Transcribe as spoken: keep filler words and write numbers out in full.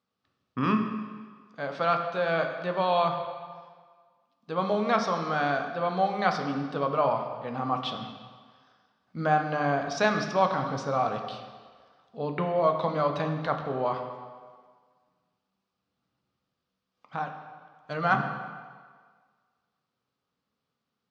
Mm. För att det var det var många som det var många som inte var bra i den här matchen. Men sämst var kanske Serarik. Och då kom jag att tänka på här. Är du med?